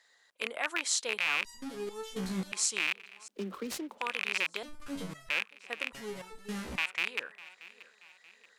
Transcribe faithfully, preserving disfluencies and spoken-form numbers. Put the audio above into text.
In every state house, D C, increasing quantities of dead have been after year.